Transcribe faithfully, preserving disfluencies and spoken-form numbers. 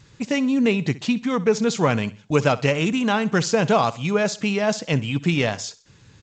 Everything you need to keep your business running with up to eighty-nine percent off U S P S and U P S.